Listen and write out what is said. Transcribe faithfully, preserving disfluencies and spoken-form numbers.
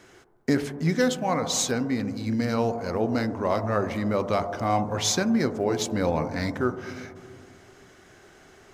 If you guys want to send me an email at oldmangrognar at gmail dot com or send me a voicemail on Anchor,